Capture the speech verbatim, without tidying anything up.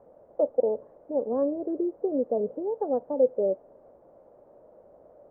とこう、ね、ワンエルディーケー みたいに部屋が分かれて